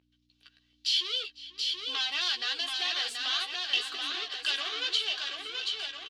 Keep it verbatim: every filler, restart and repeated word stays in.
છી, મારા અનાનસના રસમાં એક મૃત કરોડો છે.